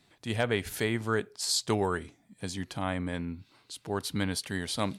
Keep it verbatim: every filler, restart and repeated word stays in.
Do you have a favorite story as your time in sports ministry or some